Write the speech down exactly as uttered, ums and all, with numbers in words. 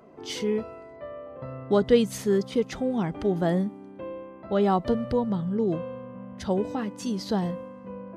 吃。我对此却充耳不闻。我要奔波忙碌，筹划计算，